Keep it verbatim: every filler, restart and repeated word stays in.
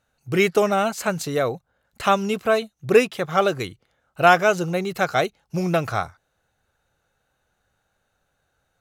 ब्रिटनआ सानसेयाव थाम निफ्राय ब्रै खेबहालागै रागा जोंनायनि थाखाय मुंदांखा।